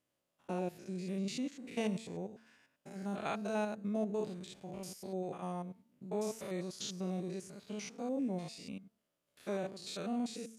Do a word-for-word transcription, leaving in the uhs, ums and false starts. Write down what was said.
A w tych dziewięćdziesięciu pięciu tak naprawdę mogło to być po prostu a, było swoje rozszerzone, gdzie jest troszkę miłości, która podświadomość jest